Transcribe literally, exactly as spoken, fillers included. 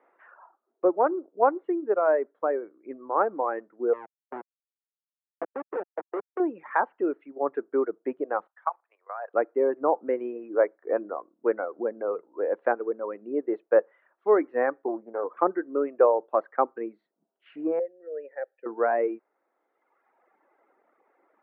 But one one thing that I play in my mind, Will, you have to if you want to build a big enough company, right? Like there are not many, like, and um, we're no, we're no, I found that we're nowhere near this. But for example, you know, hundred million dollar plus companies generally have to raise